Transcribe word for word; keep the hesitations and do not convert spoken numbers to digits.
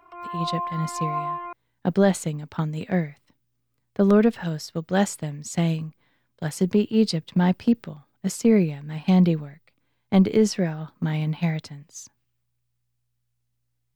Egypt and Assyria, a blessing upon the earth. The Lord of hosts will bless them, saying, Blessed be Egypt, my people, Assyria, my handiwork, and Israel, my inheritance.